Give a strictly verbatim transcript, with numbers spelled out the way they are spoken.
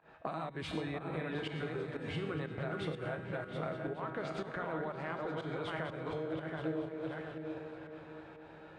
Obviously, in, in addition to the, the human impacts of that, that uh, walk us through kind of what happens in this kind of cold, cool